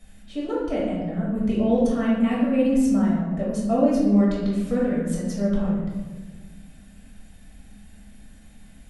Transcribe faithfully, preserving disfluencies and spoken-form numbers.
She looked at Edna with the old-time aggravating smile that was always worn to do furtherance since her opponent.